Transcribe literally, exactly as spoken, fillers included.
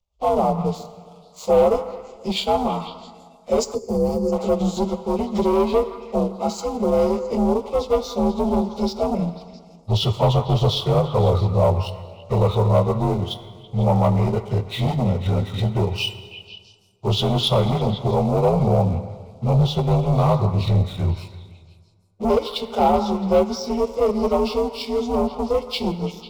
Palavras: fora e chamar. Esta palavra é traduzida por igreja ou assembleia em outras versões do Novo Testamento. Você faz a coisa certa ao ajudá-los pela jornada deles, numa maneira que é digna diante de Deus. Pois eles saíram por amor ao nome, não recebendo nada dos gentios. Neste caso, deve se referir aos gentios não convertidos.